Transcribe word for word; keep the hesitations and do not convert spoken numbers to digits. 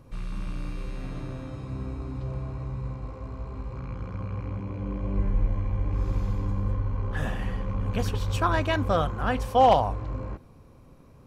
I guess we should try again for night four.